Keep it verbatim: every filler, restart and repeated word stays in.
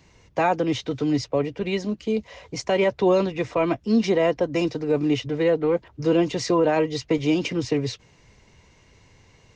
no Instituto Municipal de Turismo, que estaria atuando de forma indireta dentro do gabinete do vereador durante o seu horário de expediente no serviço